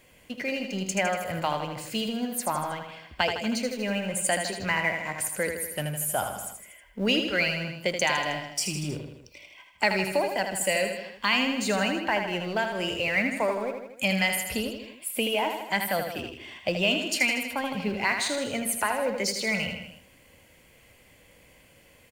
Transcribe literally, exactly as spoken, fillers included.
nitty-gritty details involving feeding and swallowing by interviewing the subject matter experts themselves. We bring the data to you. Every fourth episode, I am joined by the lovely Erin Forward, M S P, C F S L P, a Yankee transplant who actually inspired this journey.